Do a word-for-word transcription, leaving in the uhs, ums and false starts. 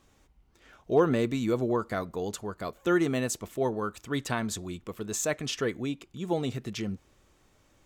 Or maybe you have a workout goal to work out thirty minutes before work three times a week, but for the second straight week, you've only hit the gym